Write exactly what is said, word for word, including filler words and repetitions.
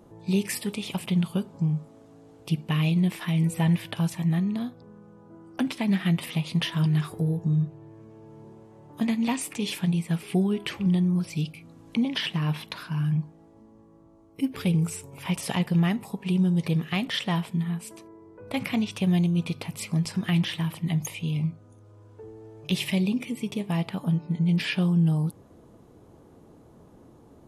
legst du dich auf den Rücken, die Beine fallen sanft auseinander und deine Handflächen schauen nach oben. Und dann lass dich von dieser wohltuenden Musik in den Schlaf tragen. Übrigens, falls du allgemein Probleme mit dem Einschlafen hast, dann kann ich dir meine Meditation zum Einschlafen empfehlen. Ich verlinke sie dir weiter unten in den Shownotes.